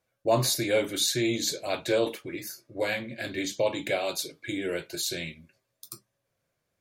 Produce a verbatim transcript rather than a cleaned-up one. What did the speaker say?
Once the overseers are dealt with, Wang and his bodyguards appear at the scene.